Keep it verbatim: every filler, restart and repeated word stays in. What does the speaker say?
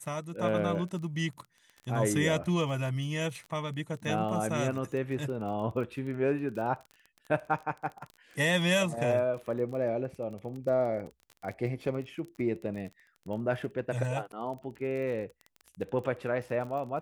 passado tava é. na luta do bico. Eu não Aí, sei a ó. tua, mas a minha chupava bico até ano Não, a minha passado. não teve isso não. Eu tive medo de dar. É mesmo, cara? É, eu falei, mulher, olha só, não vamos dar. Aqui a gente chama de chupeta, né? Vamos dar chupeta pra ela Aham. não, porque depois pra tirar isso aí é mó, mó